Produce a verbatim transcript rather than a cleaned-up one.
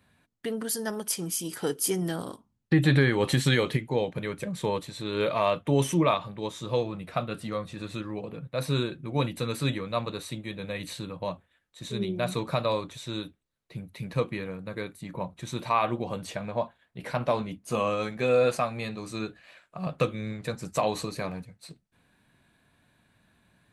并不是那么清晰可见呢。对对对，我其实有听过我朋友讲说，其实啊、多数啦，很多时候你看的激光其实是弱的，但是如果你真的是有那么的幸运的那一次的话，其实你那时嗯候看到就是挺挺特别的那个激光，就是它如果很强的话，你看到你整个上面都是啊、灯这样子照射下来这样子。